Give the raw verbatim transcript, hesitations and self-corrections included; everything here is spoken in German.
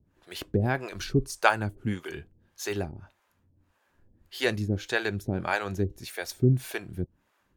mich bergen im Schutz deiner Flügel. Selah. Hier an dieser Stelle im Psalm einundsechzig, Vers fünf finden wir